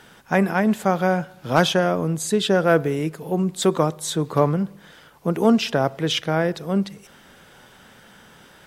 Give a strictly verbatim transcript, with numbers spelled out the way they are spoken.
Ein einfacher, rascher und sicherer Weg, um zu Gott zu kommen und Unsterblichkeit und